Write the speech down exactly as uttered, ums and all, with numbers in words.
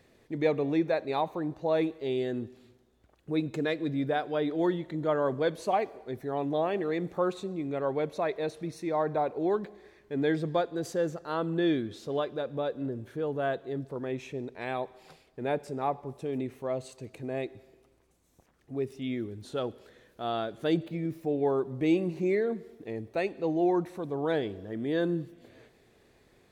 You'll be able to leave that in the offering plate, and we can connect with you that way. Or you can go to our website. If you're online or in person, you can go to our website, S B C R dot org, and there's a button that says I'm new. Select that button and fill that information out, and that's an opportunity for us to connect with you. And so uh, thank you for being here, and thank the Lord for the rain. Amen.